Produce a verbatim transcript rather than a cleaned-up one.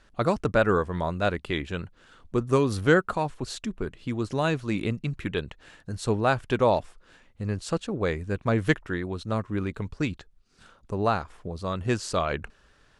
I got the better of him on that occasion, but though Zverkov was stupid, he was lively and impudent, and so laughed it off, and in such a way that my victory was not really complete. The laugh was on his side.